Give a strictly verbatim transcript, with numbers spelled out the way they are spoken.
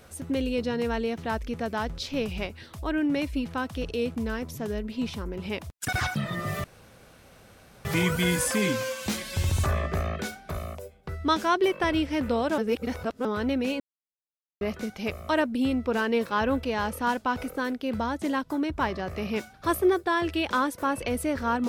हिरासत में लिए जाने वाले अफराद की तादाद छह है और उनमें फीफा के एक नायब सदर भी शामिल हैं। बीबीसी माकाबिले तारीख दौर और जमाने में रहते थे और अब भी इन पुराने गारों के आसार पाकिस्तान के बाज़ इलाकों में पाए जाते हैं। हसन अब्दाल के आसपास ऐसे गार